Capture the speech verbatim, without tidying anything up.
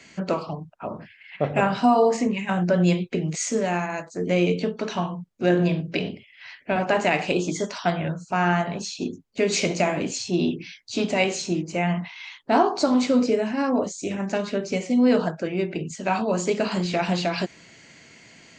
很多红包，然后新年还有很多年饼吃啊之类的，就不同的年饼，然后大家也可以一起吃团圆饭，一起就全家人一起聚在一起这样。然后中秋节的话，我喜欢中秋节是因为有很多月饼吃，然后我是一个很喜欢很喜欢很